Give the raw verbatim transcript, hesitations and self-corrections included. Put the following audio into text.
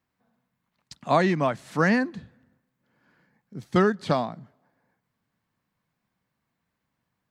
Are you my friend? The third time,